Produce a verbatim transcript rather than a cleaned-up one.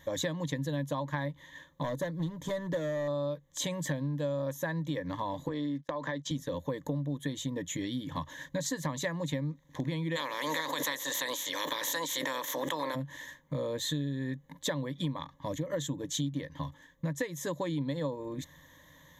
呃，现在目前正在召开，哦、呃，在明天的清晨的三点哈，会召开记者会，公布最新的决议哈。那市场现在目前普遍预料了，应该会再次升息啊，把升息的幅度呢，呃，是降为一码，好，就二十五个基点哈。那这一次会议没有